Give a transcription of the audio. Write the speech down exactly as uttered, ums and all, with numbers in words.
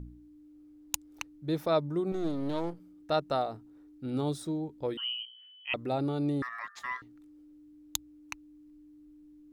Be fa blu ni nyon tata non su o blana ni